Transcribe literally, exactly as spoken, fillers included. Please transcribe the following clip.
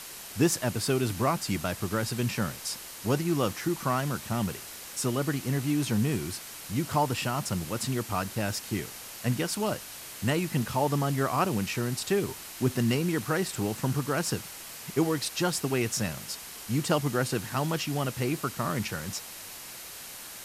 This episode is brought to you by Progressive Insurance. Whether you love true crime or comedy, celebrity interviews or news, you call the shots on what's in your podcast queue. And guess what? Now you can call them on your auto insurance too, with the Name Your Price tool from Progressive. It works just the way it sounds. You tell Progressive how much you want to pay for car insurance,